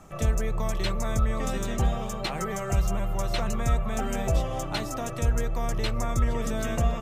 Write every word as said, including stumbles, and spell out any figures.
Still recording my music. I rearrange my voice and make me rich. I started recording my music.